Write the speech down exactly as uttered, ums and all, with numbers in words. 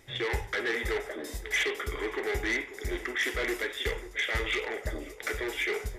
Analyse en cours. Choc recommandé. Ne touchez pas le patient. Charge en cours. Attention.